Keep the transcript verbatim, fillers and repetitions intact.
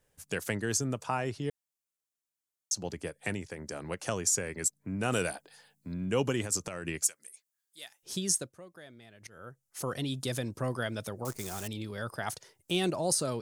their fingers in the pie here. It's possible to get anything done. What Kelly's saying is none of that. Nobody has authority except me. Yeah, he's the program manager for any given program that they're working on, any new aircraft. And also,